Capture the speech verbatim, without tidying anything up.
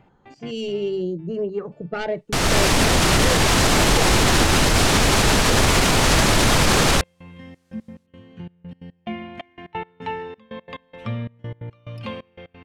di, di occupare tutto.